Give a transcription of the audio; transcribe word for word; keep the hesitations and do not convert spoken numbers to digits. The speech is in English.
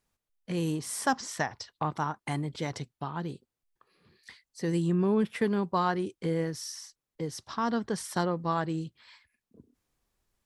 a subset of our energetic body. So the emotional body is, is part of the subtle body,